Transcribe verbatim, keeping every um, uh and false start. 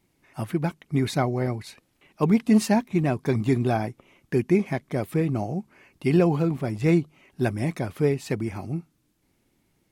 ở phía bắc New South Wales. Ông biết chính xác khi nào cần dừng lại từ tiếng hạt cà phê nổ, chỉ lâu hơn vài giây là mẻ cà phê sẽ bị hỏng.